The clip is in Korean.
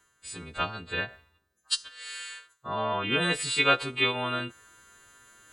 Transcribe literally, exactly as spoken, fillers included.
있습니다. 현재 어, 유엔에스씨 같은 경우는